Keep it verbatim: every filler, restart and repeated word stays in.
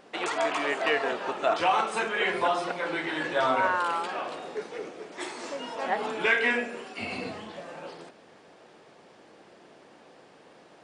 जान से मेरी हिफाजत करने के लिए तैयार है, लेकिन